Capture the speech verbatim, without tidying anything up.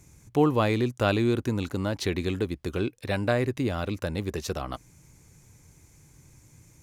ഇപ്പോൾ വയലിൽ തലയുയർത്തി നിൽക്കുന്ന ചെടികളുടെ വിത്തുകൾ രണ്ടായിരത്തിയാറിൽ തന്നെ വിതച്ചതാണ്.